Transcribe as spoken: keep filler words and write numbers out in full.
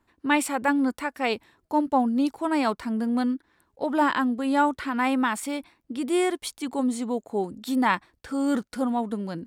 मायसा दांनो थाखाय कम्पाउन्डनि खनायाव थांदोंमोन, अब्ला आं बैयाव थानाय मासे गिदिर फिथिगम जिबौखौ गिना थोर थोर मावदोंमोन।